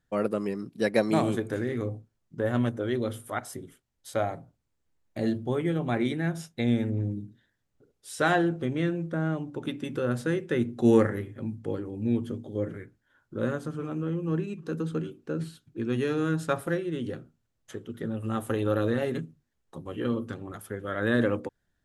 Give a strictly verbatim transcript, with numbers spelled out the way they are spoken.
Ahora también, ya que a No, si mí, te digo, déjame te digo, es fácil. O sea, el pollo lo marinas en sal, pimienta, un poquitito de aceite y curry en polvo, mucho curry. Lo dejas sazonando ahí una horita, dos horitas y lo llevas a freír y ya. Si tú tienes una freidora de aire, como yo tengo una freidora de aire, lo